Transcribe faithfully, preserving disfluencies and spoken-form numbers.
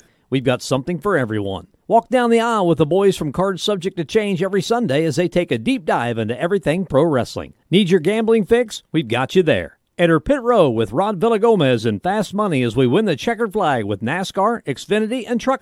We've got something for everyone. Walk down the aisle with the boys from Cards Subject to Change every Sunday as they take a deep dive into everything pro wrestling. Need your gambling fix? We've got you there. Enter Pit Row with Rod Villagomez and Fast Money as we win the checkered flag with NASCAR, Xfinity, and Truck